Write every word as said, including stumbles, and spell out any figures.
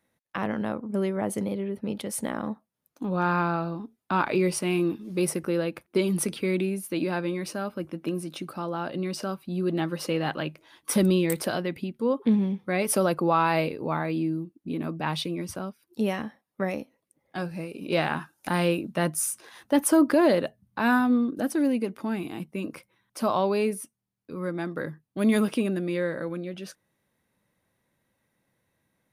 I don't know, really resonated with me just now. Wow. Uh, you're saying basically like the insecurities that you have in yourself, like the things that you call out in yourself, you would never say that like to me or to other people, Mhm. right? So like why why are you, you know, bashing yourself? Yeah, right. Okay, yeah. I that's that's so good. Um that's a really good point. I think to always remember when you're looking in the mirror or when you're just